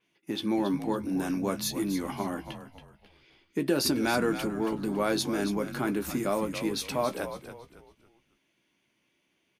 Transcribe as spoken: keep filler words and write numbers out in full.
is more important than what's in your heart. It doesn't matter to worldly wise men what kind of theology is taught at them.